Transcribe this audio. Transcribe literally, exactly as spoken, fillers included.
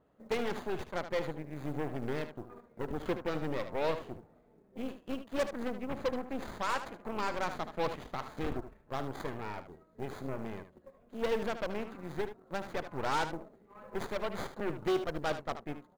tem a sua estratégia de desenvolvimento, o seu plano de negócio, e, e que a presidente Dilma foi muito enfática como a Graça Forte está sendo lá no Senado, nesse momento. E é exatamente dizer que vai ser apurado, esse negócio de esconder para debaixo do tapete